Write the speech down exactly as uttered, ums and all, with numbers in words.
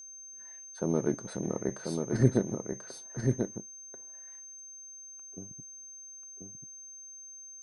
Son muy ricos, son muy ricos, son muy ricos, son muy ricos.